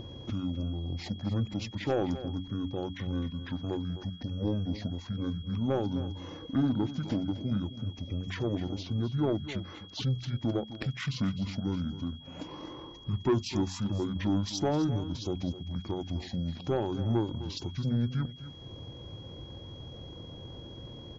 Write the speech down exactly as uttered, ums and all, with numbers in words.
che è un supplemento speciale con le prime pagine dei giornali di tutto il mondo sulla fine di Bin Laden, e l'articolo da cui appunto cominciamo la rassegna di oggi si intitola Chi ci segue sulla rete. Il pezzo è a firma di Joel Stein, che è stato pubblicato sul Time negli Stati Uniti.